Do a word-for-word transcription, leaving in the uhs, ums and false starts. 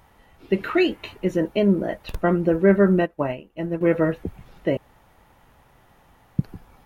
The creek is an inlet from the River Medway in the River Thing.